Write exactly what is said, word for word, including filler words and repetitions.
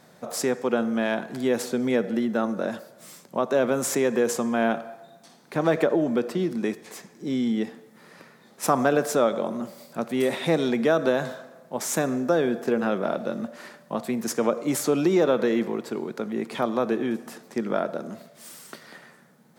Att se på den med Jesu medlidande. Och att även se det som är, kan verka obetydligt i samhällets ögon. Att vi är helgade och sända ut till den här världen. Och att vi inte ska vara isolerade i vår tro, utan vi är kallade ut till världen.